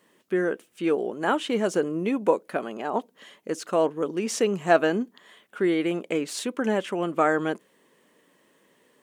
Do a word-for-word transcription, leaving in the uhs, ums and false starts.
Spirit Fuel. Now she has a new book coming out. It's called Releasing Heaven, Creating a Supernatural Environment.